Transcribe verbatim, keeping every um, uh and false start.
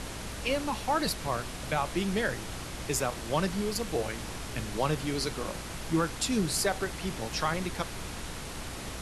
And the hardest part about being married is that one of you is a boy and one of you is a girl. You are two separate people trying to come